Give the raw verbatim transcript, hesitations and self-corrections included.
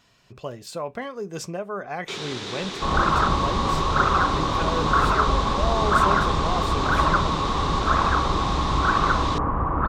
place. So apparently this never actually went into place because all sorts of lawsuits.